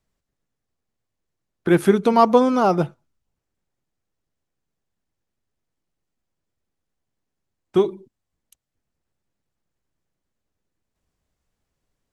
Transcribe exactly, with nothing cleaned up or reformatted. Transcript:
Prefiro tomar bananada. Tu,